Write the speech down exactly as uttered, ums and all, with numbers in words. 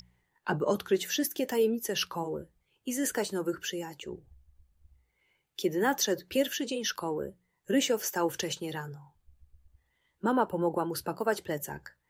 aby odkryć wszystkie tajemnice szkoły i zyskać nowych przyjaciół. Kiedy nadszedł pierwszy dzień szkoły, Rysio wstał wcześnie rano. Mama pomogła mu spakować plecak,